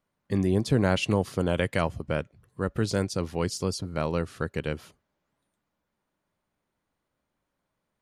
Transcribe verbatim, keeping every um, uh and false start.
In the International Phonetic Alphabet, represents a voiceless velar fricative.